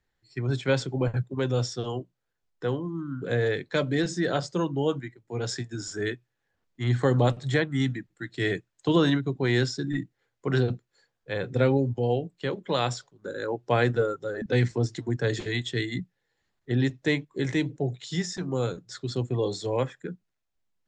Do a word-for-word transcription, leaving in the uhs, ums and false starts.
Se você tivesse alguma recomendação tão é, cabeça astronômica, por assim dizer, em formato de anime, porque todo anime que eu conheço, ele, por exemplo, é, Dragon Ball, que é um clássico, né? É o pai da, da, da infância de muita gente aí. Ele tem, ele tem pouquíssima discussão filosófica,